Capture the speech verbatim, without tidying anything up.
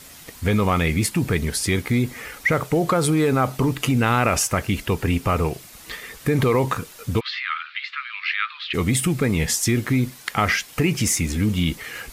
venovanej vystúpeniu z cirkvi, však poukazuje na prudký nárast takýchto prípadov. Tento rok dosiaľ vystavilo žiadosť o vystúpenie z cirkvi až tritisíc ľudí,